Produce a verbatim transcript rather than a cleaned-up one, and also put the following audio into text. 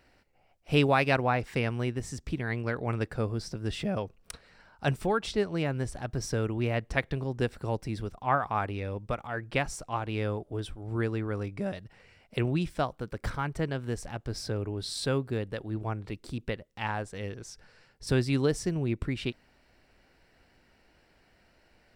Hey, Why God Why family, this is Peter Englert, one of the co-hosts of the show. Unfortunately, on this episode, we had technical difficulties with our audio, but our guest's audio was really, really good. And we felt that the content of this episode was so good that we wanted to keep it as is. So as you listen, we appreciate